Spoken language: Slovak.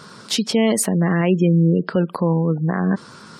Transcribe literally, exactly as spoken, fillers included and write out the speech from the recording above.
Určite sa nájde niekoľko z nás,